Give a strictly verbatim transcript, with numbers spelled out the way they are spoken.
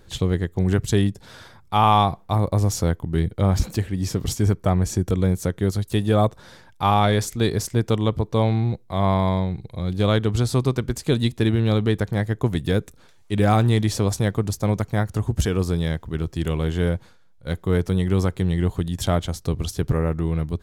člověk jako může přejít. A, a, a zase jakoby, těch lidí se prostě zeptám, jestli tohle něco takového, co chtějí dělat a jestli, jestli tohle potom uh, dělají dobře. Jsou to typicky lidi, kteří by měli být tak nějak jako vidět. Ideálně, když se vlastně jako dostanou tak nějak trochu přirozeně jakoby do té role, že jako je to někdo, za kým někdo chodí třeba často prostě pro radu, nebo